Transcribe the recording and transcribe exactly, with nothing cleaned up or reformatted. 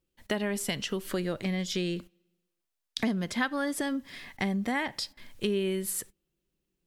that are essential for your energy and metabolism, and that is